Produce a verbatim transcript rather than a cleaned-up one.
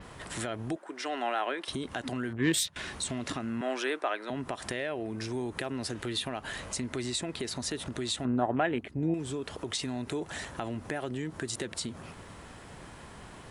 Vous verrez beaucoup de gens dans la rue qui attendent le bus, sont en train de manger par exemple par terre ou de jouer aux cartes dans cette position-là. C'est une position qui est censée être une position normale et que nous autres occidentaux avons perdu petit à petit.